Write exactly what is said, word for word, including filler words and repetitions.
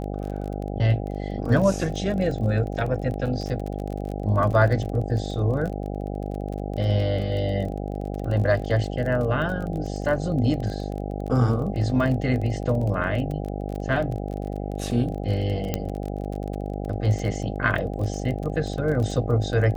É. Mas... Não, outro dia mesmo, eu tava tentando ser uma vaga de professor, é... vou lembrar aqui, acho que era lá nos Estados Unidos. Uhum. Fiz uma entrevista online, sabe? Sim. É... Eu pensei assim, ah, eu vou ser professor, eu sou professor aqui